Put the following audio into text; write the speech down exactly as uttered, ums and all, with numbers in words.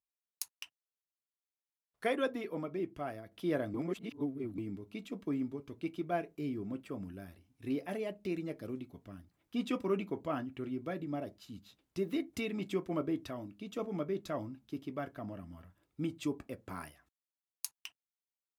Ka idwa dhi Homabay Paya kiarango gowe wimbo, kichopo Imbo to kik ibar e yo mochomo Lari. Rie aria tir nyaka Rodi Kopany. Kichopo Rodi Kopany to rie badi mar achich. Tidhi tir michopo Homabay Town. Kichopo Homabay Town kik ibar kamoro amora. Michop e Paya.